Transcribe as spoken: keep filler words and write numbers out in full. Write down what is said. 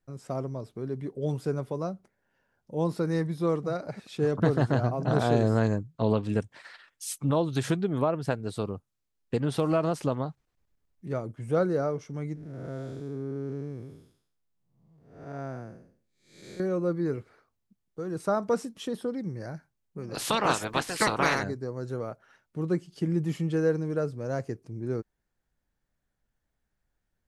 sarmaz. Böyle bir on sene falan. On seneye biz orada şey yaparız ya, Aynen anlaşırız. aynen olabilir. S- Ne oldu, düşündün mü? Var mı sende soru? Benim sorular nasıl ama? Ya güzel ya, hoşuma git. Şey olabilir. Böyle sana basit bir şey sorayım mı ya? Böyle Sor abi, basit basit çok sor merak aynen. ediyorum acaba. Buradaki kirli düşüncelerini biraz merak ettim, biliyorum.